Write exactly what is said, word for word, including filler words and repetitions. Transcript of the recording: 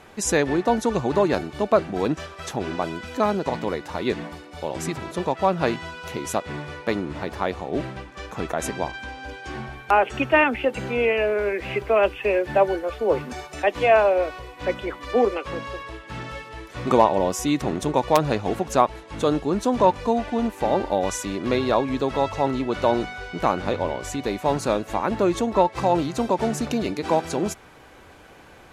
社會當中嘅好多人都不滿，從民間嘅角度嚟睇，俄羅斯同中國關係其實並唔係太好。佢解釋話：啊，с Китаем все-таки ситуация довольно сложная, хотя таких бурных。佢話俄羅斯同中國關係好複雜，儘管中國高官訪俄時未有遇到過抗議活動，但喺俄羅斯地方上反對中國抗議中國公司經營嘅各種